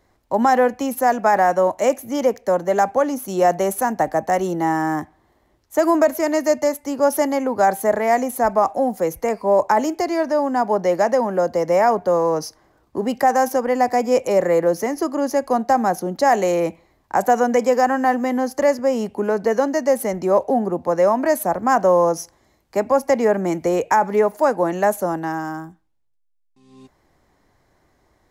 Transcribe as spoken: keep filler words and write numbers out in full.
Omar Ortiz Alvarado, exdirector de la Policía de Santa Catarina. Según versiones de testigos, en el lugar se realizaba un festejo al interior de una bodega de un lote de autos, ubicada sobre la calle Herreros en su cruce con Tamazunchale, hasta donde llegaron al menos tres vehículos, de donde descendió un grupo de hombres armados, que posteriormente abrió fuego en la zona.